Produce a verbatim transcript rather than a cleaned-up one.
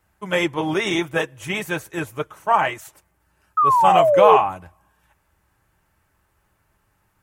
you may believe that Jesus is the Christ, the Son of God,